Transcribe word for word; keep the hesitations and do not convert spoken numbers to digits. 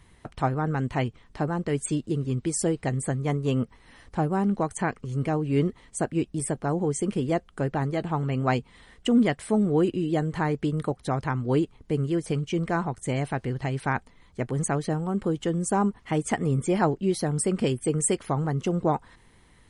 台灣問題，台灣對此仍然必須謹慎因應。台灣國策研究院十月二十九號星期一舉辦一項名為中日峰會與印太變局座談會，並邀請專家學者發表睇法。日本首相安倍晉三喺七年之後於上星期正式訪問中國。